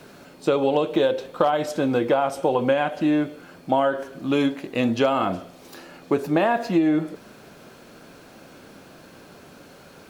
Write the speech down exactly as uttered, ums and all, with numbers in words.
So we'll look at Christ in the Gospel of Matthew, Mark, Luke, and John. With Matthew,